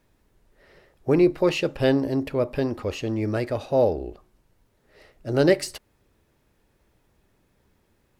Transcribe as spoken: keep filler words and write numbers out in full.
When you push a pin into a pin cushion, you make a hole. And the next